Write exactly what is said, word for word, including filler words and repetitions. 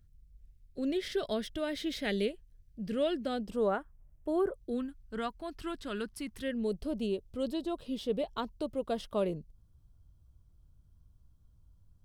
ঊনিশশো অষ্টআশি সালে দ্রোল দঁদ্রোয়া পোর উন রঁকোঁত্র চলচ্চিত্রের মধ্য দিয়ে প্রযোজক হিসেবে আত্মপ্রকাশ করেন।